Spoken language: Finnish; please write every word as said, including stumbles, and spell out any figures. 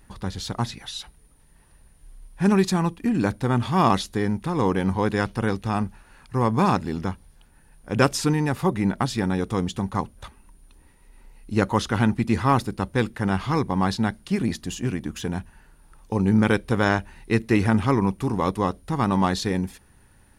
kohtaisessa asiassa. Hän oli saanut yllättävän haasteen taloudenhoitajattariltaan Roa Wadlilta Dodsonin ja Foggin asianajotoimiston kautta. Ja koska hän piti haastetta pelkkänä halpamaisena kiristysyrityksenä, on ymmärrettävää, ettei hän halunnut turvautua tavanomaiseen